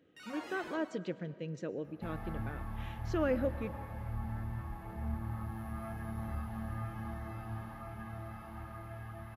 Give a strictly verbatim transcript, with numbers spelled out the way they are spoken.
We've got lots of different things that we'll be talking about. So I hope you